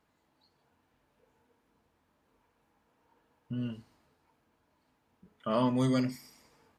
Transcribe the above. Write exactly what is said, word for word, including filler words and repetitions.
Mm. Ah, muy bueno.